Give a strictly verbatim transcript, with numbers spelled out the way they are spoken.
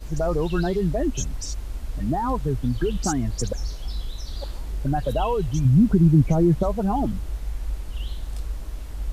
about overnight inventions. And now there's some good science about the methodology you could even try yourself at home.